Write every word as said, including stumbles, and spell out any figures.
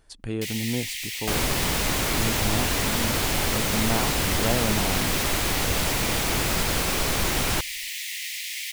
It's appeared in the mist before, blinking out, open mouth and glaring eyes.